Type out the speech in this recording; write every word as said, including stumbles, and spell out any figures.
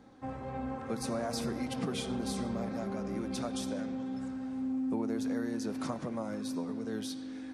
Lord, so I ask for each person in this room right now, God, that you would touch them. Lord, where there's areas of compromise, Lord, where there's